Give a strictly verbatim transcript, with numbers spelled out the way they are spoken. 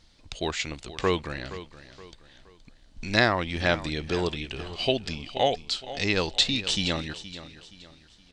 portion of the program. Now you have the ability to hold the Alt A L T key on your